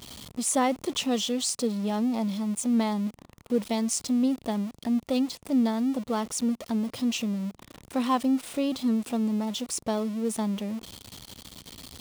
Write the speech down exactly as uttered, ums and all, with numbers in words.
Beside the treasure stood a young and handsome man, who advanced to meet them, and thanked the nun, the blacksmith, and the countryman for having freed him from the magic spell he was under.